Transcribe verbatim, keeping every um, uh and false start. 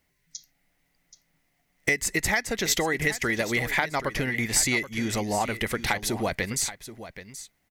It's it's had such a storied history that we have had an opportunity to see it use a lot of different types of weapons.